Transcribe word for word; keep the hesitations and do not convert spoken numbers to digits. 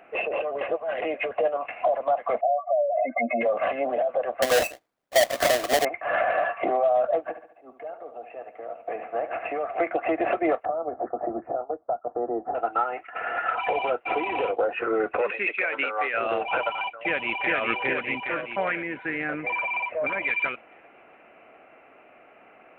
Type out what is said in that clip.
So we have received your denim automatic report by C P D L C. We have that information after transmitting. You are exiting to Gandalf Oceanic Aerospace next. Your frequency, this will be your primary frequency with Sandwich, back up eight eight seven nine. Over at three zero, where should we report? This is G I D P R. G I D P R reporting to the Toy Museum. The radio television.